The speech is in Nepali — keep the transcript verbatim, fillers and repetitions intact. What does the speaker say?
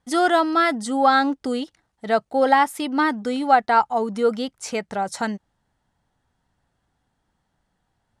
मिजोरममा जुआङतुई र कोलासिबमा दुईवटा औद्योगिक क्षेत्र छन्।